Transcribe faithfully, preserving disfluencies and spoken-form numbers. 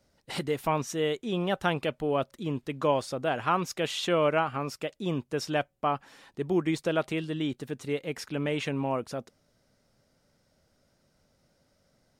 Det fanns eh, inga tankar på att inte gasa där. Han ska köra, han ska inte släppa. Det borde ju ställa till det lite för tre exclamation marks att